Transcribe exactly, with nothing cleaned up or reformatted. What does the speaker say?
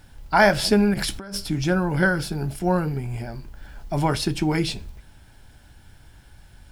I have sent an express to General Harrison informing him of our situation.